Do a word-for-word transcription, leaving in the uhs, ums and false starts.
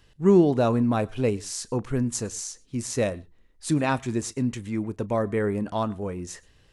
"Rule thou in my place, O princess," he said, soon after this interview with the barbarian envoys.